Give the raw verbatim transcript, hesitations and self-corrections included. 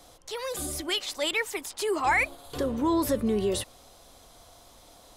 Can we switch later if it's too hard? The rules of New Year's